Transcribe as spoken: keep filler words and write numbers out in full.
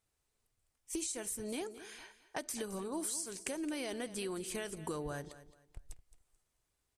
Ticcert-nni ad telhu i ufṣel kan ma yerna ad d-yiwen kra deg wawal.